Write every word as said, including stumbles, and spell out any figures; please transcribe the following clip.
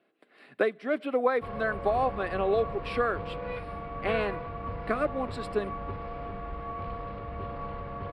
They've drifted away from their involvement in a local church. And God wants us to